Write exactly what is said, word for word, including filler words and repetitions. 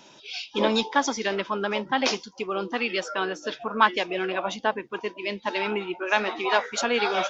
In ogni caso si rende fondamentale che tutti i volontari riescano ad esser formati e abbiano le capacità per poter diventare membri di programmi o attività ufficiali riconosciuti